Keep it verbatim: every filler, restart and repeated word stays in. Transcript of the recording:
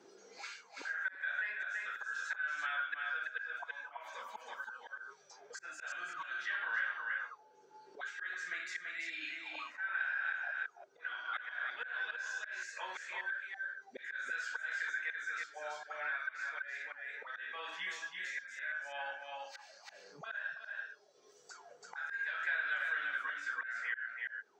But I think I've got enough room to run around here.